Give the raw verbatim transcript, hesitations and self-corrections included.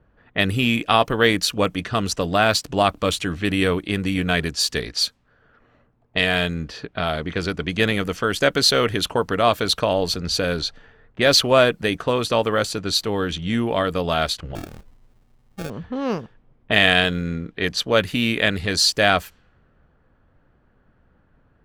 and he operates what becomes the last Blockbuster Video in the United States. And uh, because at the beginning of the first episode, his corporate office calls and says, guess what? They closed all the rest of the stores. You are the last one. Mm-hmm. And it's what he and his staff